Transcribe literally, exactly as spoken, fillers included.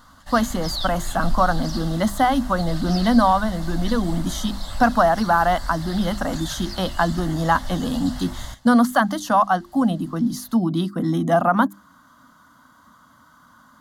Poi si è espressa ancora nel duemilasei, poi nel duemilanove, nel duemilaundici, per poi arrivare al duemilatredici e al duemilaventi. Nonostante ciò, alcuni di quegli studi, quelli del Ramazzotti,